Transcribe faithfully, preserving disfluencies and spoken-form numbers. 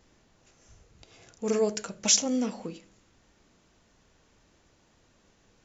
уродка пошла нахуй